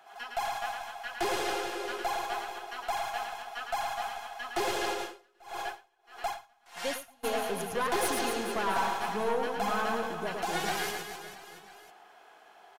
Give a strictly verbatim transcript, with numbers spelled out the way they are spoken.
This is brought to you by Role Model Records.